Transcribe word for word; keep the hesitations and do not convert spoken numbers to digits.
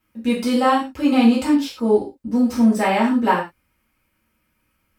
बिब्दिला फैनायनि थांखिखौ बुंफ्रुं जाया होमब्ला.